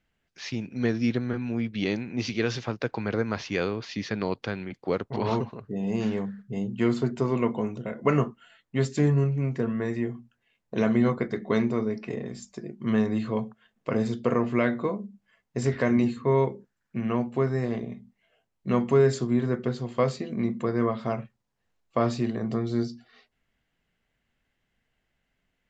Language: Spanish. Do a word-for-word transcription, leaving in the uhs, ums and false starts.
sin medirme muy bien. Ni siquiera hace falta comer demasiado, sí se nota en mi cuerpo. Ok, ok. Yo soy todo lo contrario. Bueno, yo estoy en un intermedio. El amigo que te cuento de que este me dijo, pareces perro flaco, ese canijo no puede, no puede subir de peso fácil ni puede bajar fácil. Entonces,